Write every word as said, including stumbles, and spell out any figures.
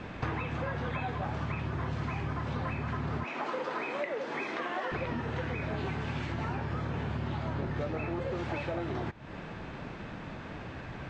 Ganda po ito,